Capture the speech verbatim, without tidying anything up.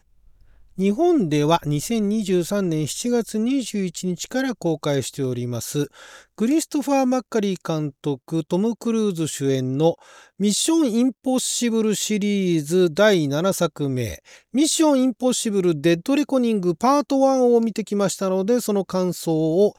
日本ではにせんにじゅうさんねんしちがつにじゅういちにちから公開しております、クリストファー・マッカリー監督、トム・クルーズ主演のミッション・インポッシブルシリーズだいななさくめ、ミッション・インポッシブル・デッド・レコニングパートワンを見てきましたので、その感想を